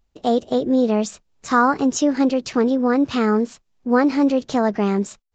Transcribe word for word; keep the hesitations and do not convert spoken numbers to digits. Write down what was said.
eighty-eight meters, tall and two hundred twenty-one pounds, one hundred kilograms.